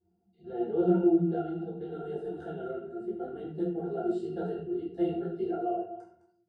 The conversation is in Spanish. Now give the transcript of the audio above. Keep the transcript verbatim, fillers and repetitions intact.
La Iruela públicamente opera vía del General principalmente por la visita de turistas e investigadores.